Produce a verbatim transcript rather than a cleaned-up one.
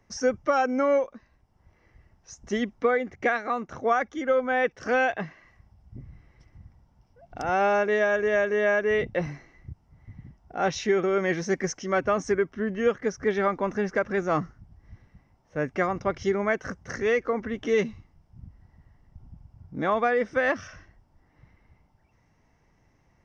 Ce panneau, Steep Point quarante-trois kilomètres. Allez, allez, allez, allez. Ah, je suis heureux, mais je sais que ce qui m'attend, c'est le plus dur que ce que j'ai rencontré jusqu'à présent. Ça va être quarante-trois kilomètres, très compliqué. Mais on va les faire.